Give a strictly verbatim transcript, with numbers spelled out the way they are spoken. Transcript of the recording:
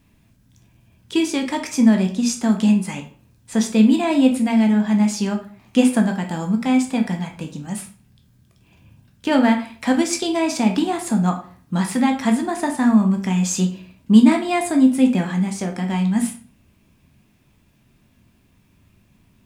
九州各地の歴史と現在、そして未来へつながるお話をゲストの方をお迎えして伺っていきます。今日は株式会社リアソの増田和正さんをお迎えし、南阿蘇についてお話を伺います。